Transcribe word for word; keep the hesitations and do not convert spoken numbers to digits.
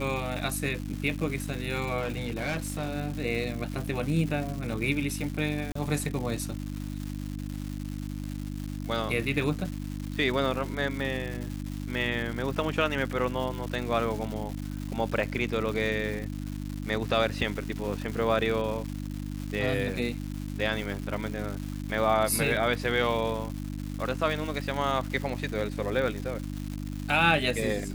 hace tiempo que salió El Niño y la Garza, eh, bastante bonita. Bueno, Ghibli siempre ofrece como eso. Bueno, ¿y a ti te gusta? Sí, bueno, me, me, me, me gusta mucho el anime, pero no, no tengo algo como, como prescrito de lo que me gusta ver siempre. Tipo, siempre varío de, ah, okay. de anime. Realmente me va, sí. me, a veces veo... Ahora estaba viendo uno que se llama, que es famosito, el Solo Leveling, ¿sabes? Ah, ya que, sí, sí.